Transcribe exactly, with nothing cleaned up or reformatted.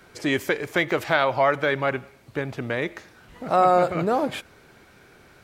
Do you th- think of how hard they might have been to make? Uh, no,